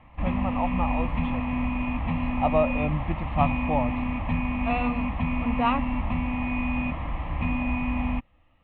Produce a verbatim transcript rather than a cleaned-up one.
Könnte man auch mal auschecken. Aber ähm, bitte fahre fort. Ähm, und da